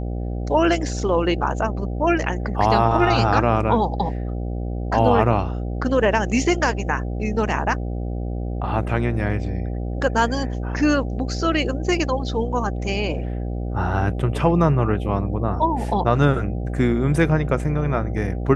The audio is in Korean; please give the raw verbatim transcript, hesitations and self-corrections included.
Falling Slowly 맞아? 무슨 Falling 아니 그- 그냥 아, Falling인가? 알아, 어, 알아. 어. 그 어, 노래 알아. 그 노래랑 네 생각이 나. 이 노래 알아? 아, 당연히 알지. 그러니까 나는 그 목소리 음색이 너무 좋은 것 같아. 아, 좀 차분한 노래를 좋아하는구나. 어, 어. 나는 그 음색 하니까 생각나는 게